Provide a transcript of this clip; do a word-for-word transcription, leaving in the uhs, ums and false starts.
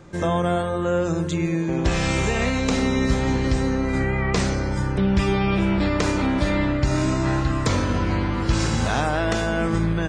Thought I loved you then. I remember